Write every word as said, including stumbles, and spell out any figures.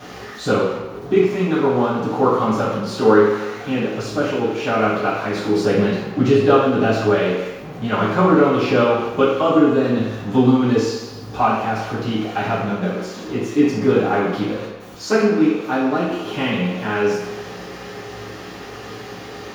So big thing number one, the core concept of the story, and a special shout out to that high school segment, which is done in the best way. You know, I covered it on the show, but other than voluminous podcast critique, I have no notes. It's, it's good, I would keep it. Secondly, I like Kang as